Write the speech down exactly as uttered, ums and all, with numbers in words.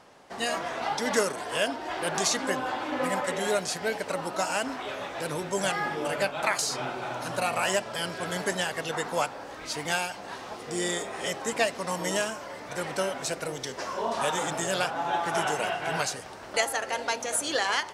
Jujur ya, dan disiplin, dengan kejujuran, disiplin, keterbukaan, dan hubungan mereka trust antara rakyat dengan pemimpinnya akan lebih kuat, sehingga di etika ekonominya betul-betul bisa terwujud. Jadi intinya lah kejujuran. Terima kasih. Berdasarkan Pancasila,